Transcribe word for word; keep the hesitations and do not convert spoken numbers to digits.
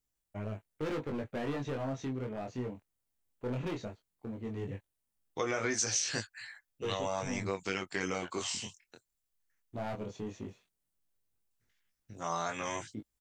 ¿verdad? Pero por la experiencia no siempre lo hacíamos. Por las risas, como quien diría. Por las risas. No, amigo, Exactamente. pero qué loco. Nada, pero sí, sí, sí. No, no. Y,